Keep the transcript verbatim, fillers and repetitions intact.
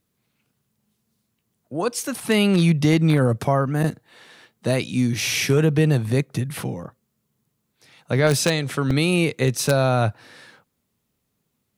What's the thing you did in your apartment that you should have been evicted for? Like I was saying, for me, it's uh,